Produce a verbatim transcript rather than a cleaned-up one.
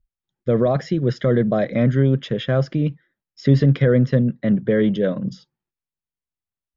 The Roxy was started by Andrew Cheshowski, Susan Carrington and Barry Jones.